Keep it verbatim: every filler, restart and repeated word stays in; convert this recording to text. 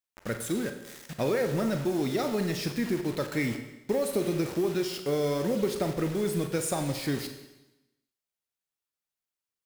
працює. Але в мене було уявлення, що ти, типу, такий, просто туди ходиш, робиш там приблизно те саме, що і в